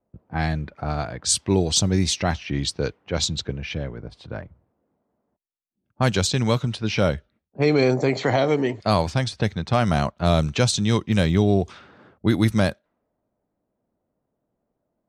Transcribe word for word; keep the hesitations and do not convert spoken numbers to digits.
and uh, explore some of these strategies that Justin's going to share with us today. Hi, Justin. Welcome to the show. Hey, man. Thanks for having me. Oh, thanks for taking the time out. Um, Justin, you're, you know, you're, we, we've met